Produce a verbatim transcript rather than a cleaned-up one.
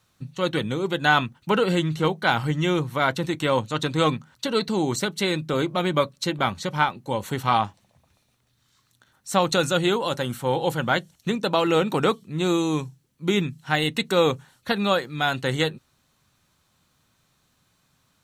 cho đội tuyển nữ Việt Nam với đội hình thiếu cả Huỳnh Như và Trần Thị Kiều do chấn thương, trước đối thủ xếp trên tới ba mươi bậc trên bảng xếp hạng của FIFA. Sau trận giao hữu ở thành phố Offenbach, những tờ báo lớn của Đức như Bild hay Kicker khen ngợi màn thể hiện